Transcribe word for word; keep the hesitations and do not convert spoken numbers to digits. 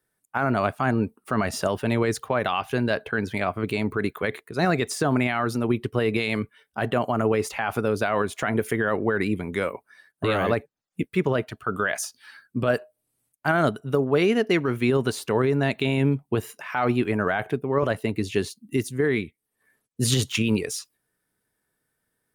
I don't know. I find for myself anyways, quite often that turns me off of a game pretty quick because I only get so many hours in the week to play a game. I don't want to waste half of those hours trying to figure out where to even go. You right. know, like people like to progress, but I don't know. The way that they reveal the story in that game with how you interact with the world, I think is just, it's very, it's just genius.